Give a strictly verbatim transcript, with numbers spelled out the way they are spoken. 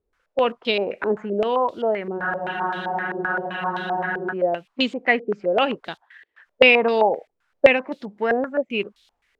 Porque así lo lo demanda actividad física y fisiológica, pero pero que tú puedas decir